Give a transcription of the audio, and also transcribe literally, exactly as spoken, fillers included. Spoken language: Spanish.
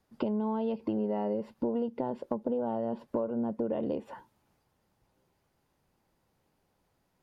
que no hay actividades públicas o privadas por naturaleza.